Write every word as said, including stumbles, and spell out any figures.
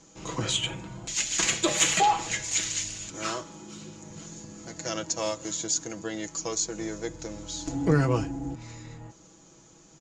Question. What the fuck? No. That kind of talk is just going to bring you closer to your victims. Where am I?